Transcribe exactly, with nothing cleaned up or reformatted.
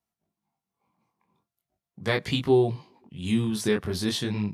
that people use their position